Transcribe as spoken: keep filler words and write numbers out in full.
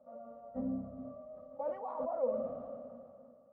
Wani wa baro